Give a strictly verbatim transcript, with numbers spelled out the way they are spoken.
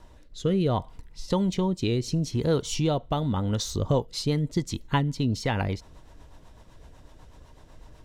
所以哦，中秋节星期二需要帮忙的时候，先自己安静下来。